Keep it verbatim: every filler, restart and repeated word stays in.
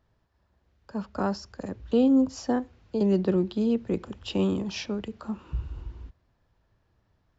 кавказская пленница или другие приключения шурика